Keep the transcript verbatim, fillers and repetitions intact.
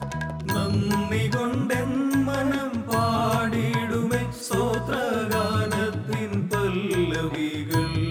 നന്ദി കൊണ്ടെൻ മനം പാടിടുമേ സ്തോത്രഗാനത്തിൻ പല്ലവികൾ.